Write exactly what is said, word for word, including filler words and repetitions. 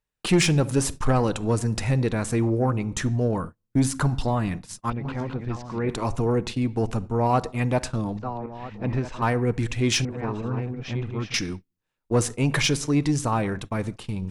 Execution of this prelate was intended as a warning to more, whose compliance, on account of his great authority both abroad and at home, and his high reputation for learning and virtue, was anxiously desired by the king.